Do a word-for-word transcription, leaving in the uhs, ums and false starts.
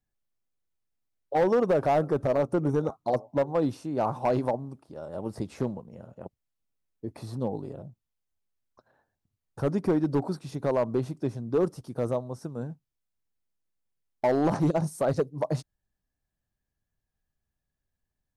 Olur da kanka taraftarın üzerine atlama işi ya hayvanlık ya. Ya bu seçiyorum bunu ya. Ya öküzün oğlu ya. Kadıköy'de dokuz kişi kalan Beşiktaş'ın dört iki kazanması mı? Allah ya sayret